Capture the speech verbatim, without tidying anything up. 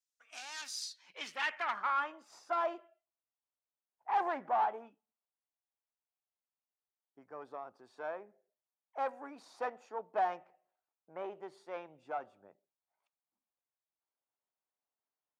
ass? Is that the hindsight? Everybody. He goes on to say, every central bank made the same judgment.